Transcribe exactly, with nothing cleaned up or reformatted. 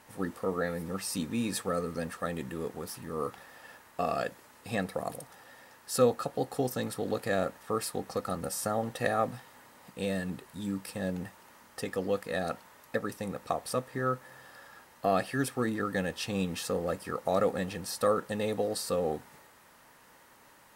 reprogramming your C Vs rather than trying to do it with your uh, hand throttle. So a couple of cool things we'll look at. First, we'll click on the Sound tab, and you can take a look at everything that pops up here. Uh, here's where you're going to change, so like your auto engine start enable, so